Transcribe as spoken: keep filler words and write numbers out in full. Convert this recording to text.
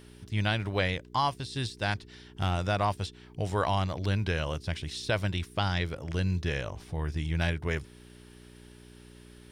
the United Way offices, that uh, that office over on Lyndale. It's actually seventy-five Lyndale for the United Way of